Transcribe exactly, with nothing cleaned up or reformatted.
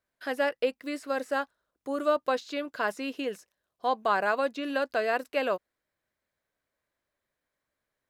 हजार एकवीस वर्सा पूर्व पश्चीम खासी हिल्स हो बारावो जिल्लो तयार केलो.